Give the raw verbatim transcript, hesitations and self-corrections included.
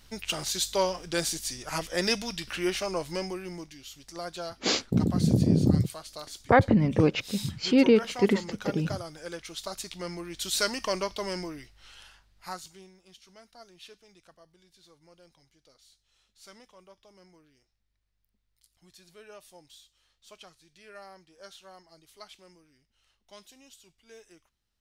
transistor density have enabled the creation of memory modules with larger capacities and faster speed. Папины дочки. Серия четыреста три. Mechanical and electrostatic memory to semiconductor memory has been instrumental in shaping the capabilities of modern computers. Semiconductor memory, with its various forms, such as the D RAM, the S RAM, and the flash memory, continues to play a